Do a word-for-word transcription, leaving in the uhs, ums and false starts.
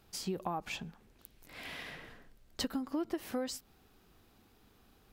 C option. To conclude the first